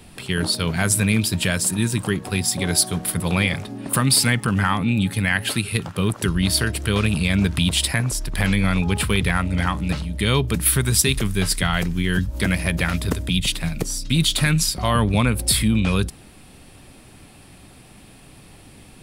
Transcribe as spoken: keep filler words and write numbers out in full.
here, so as the name suggests, it is a great place to get a scope for the land. From Sniper Mountain, you can actually hit both the research building and the beach tents, depending on which way down the mountain that you go, but for the sake of this guide, we are gonna head down to the beach tents. Beach tents are one of two military